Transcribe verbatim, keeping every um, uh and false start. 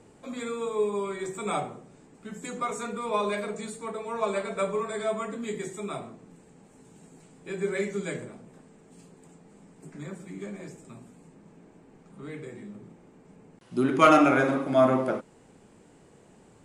మీరు ఇస్తున్నారు. Fifty percent వాళ్ళ దగ్గర తీసుకోవడం కూడా వాళ్ళ దగ్గర డబ్బులు ఉన్నాయి కాబట్టి మీకు ఇస్తున్నారు. ఏది రైతుల దగ్గర మేము ఫ్రీగానే ఇస్తున్నాం ప్రైవేట్ డైరీలో. దులిపాడ నరేంద్ర కుమార్